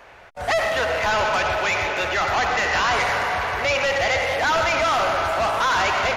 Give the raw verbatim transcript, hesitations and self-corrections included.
That's just how much wings does your heart desire? Name it and it shall be yours, for I can